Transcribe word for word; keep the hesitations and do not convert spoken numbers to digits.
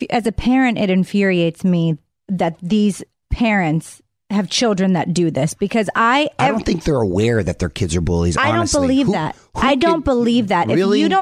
as a parent, it infuriates me that these parents have children that do this, because I I don't think they're aware that their kids are bullies. I honestly. don't believe who, that. Who I don't can, believe that. Really? If you don't